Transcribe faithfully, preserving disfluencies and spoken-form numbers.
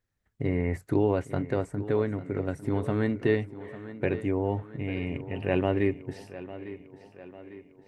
Eh, estuvo bastante, bastante bueno, pero lastimosamente perdió eh, el Real Madrid. Pues